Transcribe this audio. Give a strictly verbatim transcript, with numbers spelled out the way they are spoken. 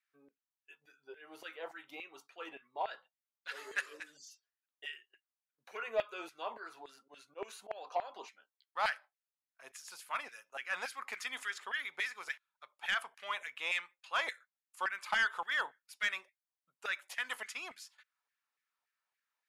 it, it was like every game was played in mud. Like, it was it, putting up those numbers was, was no small accomplishment. Right. It's just funny that, like, and this would continue for his career. He basically was a, a half a point a game player for an entire career, spanning like ten different teams.